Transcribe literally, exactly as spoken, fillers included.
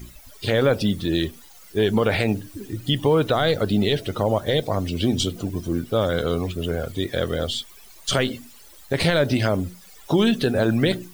kalder dit, øh, må der han give både dig og dine efterkommere Abraham som sin, så du kan følge, der er, nu skal jeg se her, det er vers tre. Der kalder de ham Gud, den almægtige,